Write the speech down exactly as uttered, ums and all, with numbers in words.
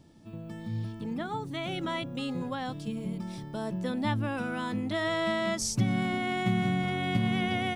You know they might mean well, kid, but they'll never understand.